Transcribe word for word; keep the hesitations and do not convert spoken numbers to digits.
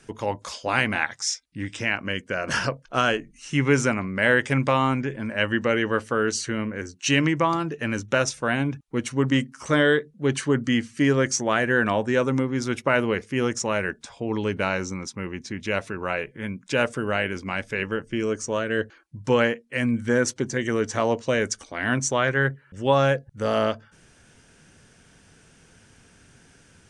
called Climax. You can't make that up. Uh, he was an American Bond, and everybody refers to him as Jimmy Bond, and his best friend, which would be Claire, which would be Felix Leiter in all the other movies, which, by the way, Felix Leiter totally dies in this movie too, Jeffrey Wright. And Jeffrey Wright is my favorite Felix Leiter. But in this particular teleplay, it's Clarence Leiter. What the...